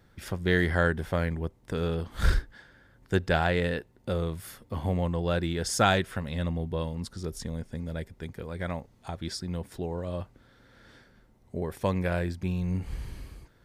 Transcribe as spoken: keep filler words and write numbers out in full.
very hard to find what the the diet of a Homo naledi, aside from animal bones, because that's the only thing that I could think of. Like, I don't obviously know flora or fungi being